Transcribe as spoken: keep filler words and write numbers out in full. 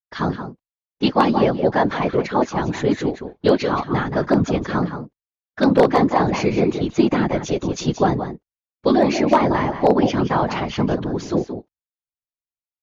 康。地瓜叶护肝排毒超强，水煮、油炒哪个更健康？更多肝脏是人体最大的解毒器官，不论是外来或胃肠道产生的毒素，